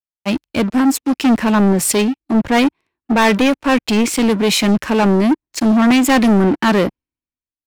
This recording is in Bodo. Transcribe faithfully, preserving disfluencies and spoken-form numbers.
एडभान्स बुकिं खालामनोसै ओमफ्राय बार्थडे पार्टी सेलिब्रेशन खालामनो सोंहरनाय जादोंमोन आरो